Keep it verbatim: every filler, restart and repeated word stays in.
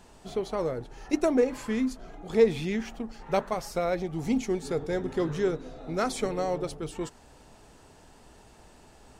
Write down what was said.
dos seus salários. E também fiz o registro da passagem do vinte e um de setembro, que é o Dia Nacional das Pessoas